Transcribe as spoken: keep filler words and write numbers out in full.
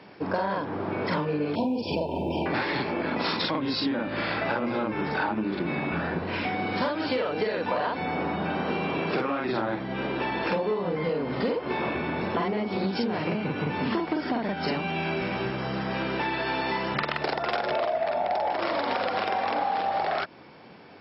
가 장미는 현미 씨가 성희 씨랑 다른 사람들 다 하는 일이네. 사무실 언제 갈 거야? 결혼하기 전에. 결혼해 언제? 만난 지 이 주 만에 프로포즈 받았죠.